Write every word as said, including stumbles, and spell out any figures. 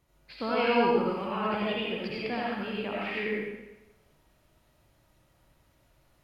所有五个符号在这个阶段可以表示